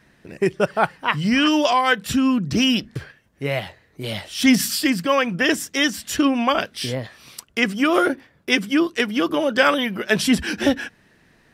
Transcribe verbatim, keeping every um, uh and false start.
You are too deep. Yeah, yeah. She's she's going, this is too much. Yeah. If you're if you if you're going down on your and she's